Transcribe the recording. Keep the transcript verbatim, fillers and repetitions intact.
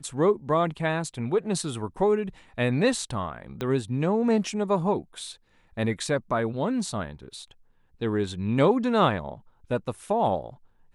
wrote, broadcast, and witnesses were quoted, and this time there is no mention of a hoax, and except by one scientist, there is no denial that the fall